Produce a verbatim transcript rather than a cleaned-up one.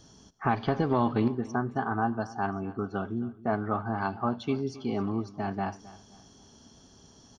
حرکت واقعی به سمت عمل و سرمایه‌گذاری در راه‌حل‌ها چیزی است که امروز در دست است.